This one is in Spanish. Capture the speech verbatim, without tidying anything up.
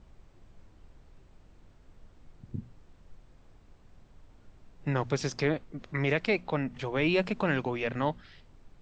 No, pues es que, mira que con, yo veía que con el gobierno